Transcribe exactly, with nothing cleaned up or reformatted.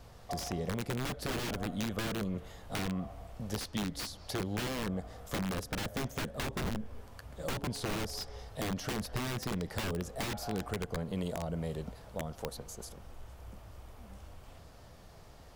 to see it. And we can look to a lot of the e-voting um, disputes to learn from this, but I think that open open source and transparency in the code is absolutely critical in any automated law enforcement system.